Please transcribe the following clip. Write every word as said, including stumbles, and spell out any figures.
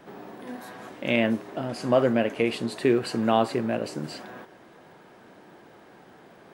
and uh, some other medications too, some nausea medicines.